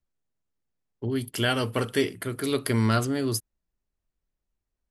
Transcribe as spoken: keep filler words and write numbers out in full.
Uy, claro, aparte, creo que es lo que más me gusta